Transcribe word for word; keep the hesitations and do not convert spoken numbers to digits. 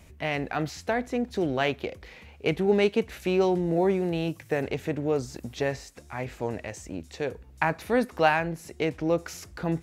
and I'm starting to like it. It will make it feel more unique than if it was just iPhone S E two. At first glance, it looks completely